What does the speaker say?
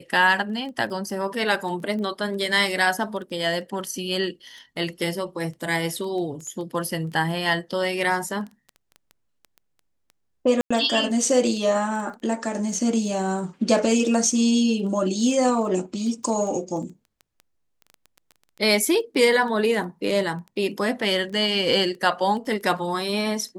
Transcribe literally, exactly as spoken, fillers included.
carne, te aconsejo que la compres no tan llena de grasa porque ya de por sí el, el queso pues trae su, su porcentaje alto de grasa. Pero la Y carne sería, la carne sería ya pedirla así molida o la pico o cómo. eh, sí, pídela molida, pídela. Y puedes pedir de el capón, que el capón es